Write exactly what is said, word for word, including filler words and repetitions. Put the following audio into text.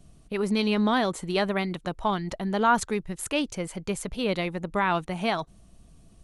It was nearly a mile to the other end of the pond, and the last group of skaters had disappeared over the brow of the hill.